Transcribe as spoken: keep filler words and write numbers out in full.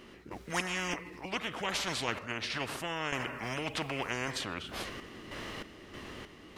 When you look at questions like this, you'll find multiple answers.